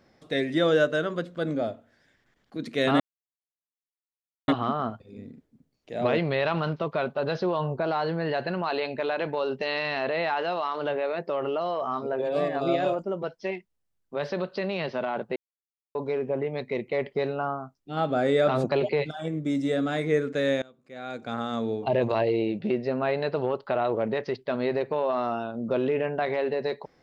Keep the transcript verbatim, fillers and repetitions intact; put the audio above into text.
Nostalgia हो जाता है ना बचपन का, कुछ कहने हाँ हाँ। नहीं। क्या भाई बता। मेरा मन तो करता, जैसे वो अंकल आज मिल जाते हैं ना, माली अंकल, अरे बोलते हैं अरे आ जाओ आम लगे हुए हैं, तोड़ लो आम लगे हुए हैं। अभी यार मतलब बच्चे वैसे बच्चे नहीं है शरारती, वो गिर गली में क्रिकेट खेलना हाँ भाई, अब सब अंकल के। ऑनलाइन बीजीएमआई खेलते हैं, अब क्या कहाँ वो। अरे भाई बीजेएमआई ने तो बहुत खराब कर दिया सिस्टम। ये देखो अ, गली डंडा खेलते थे,